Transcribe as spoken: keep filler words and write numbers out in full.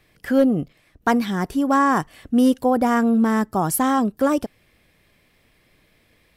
ขึ้นปัญหาที่ว่ามีโกดังมาก่อสร้างใกล้กับ